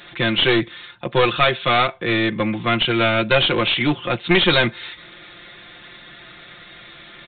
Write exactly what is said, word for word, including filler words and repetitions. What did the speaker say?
כאנשי הפועל חיפה, במובן של הדשא או השיוך העצמי שלהם,